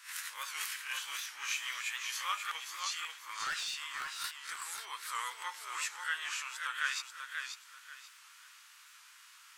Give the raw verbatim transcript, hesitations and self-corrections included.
Возможно, пришлось очень и очень несладко по пути в Россию. Так вот, упаковочка, конечно же, такая...